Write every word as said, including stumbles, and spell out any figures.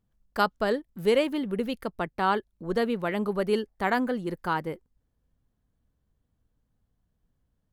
கப்பல் விரைவில் விடுவிக்கப்பட்டால் உதவி வழங்குவதில் தடங்கல் இருக்காது.